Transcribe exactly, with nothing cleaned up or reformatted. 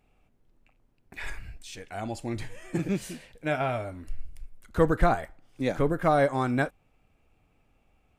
Shit, I almost wanted to. um, Cobra Kai. Yeah. Cobra Kai on Netflix.